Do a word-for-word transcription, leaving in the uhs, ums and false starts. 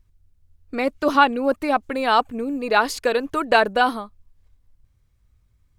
ਮੈਂ ਤੁਹਾਨੂੰ ਅਤੇ ਆਪਣੇ ਆਪ ਨੂੰ ਨਿਰਾਸ਼ ਕਰਨ ਤੋਂ ਡਰਦਾ ਹਾਂ।